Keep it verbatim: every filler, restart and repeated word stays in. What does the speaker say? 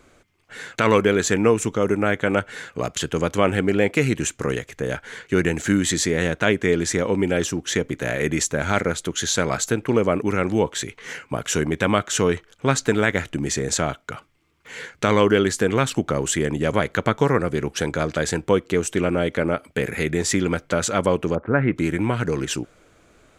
Taloudellisen nousukauden aikana lapset ovat vanhemmilleen kehitysprojekteja, joiden fyysisiä ja taiteellisia ominaisuuksia pitää edistää harrastuksissa lasten tulevan uran vuoksi, maksoi mitä maksoi, lasten läkähtymiseen saakka. Taloudellisten laskukausien ja vaikkapa koronaviruksen kaltaisen poikkeustilan aikana perheiden silmät taas avautuvat lähipiirin mahdollisuuksiin.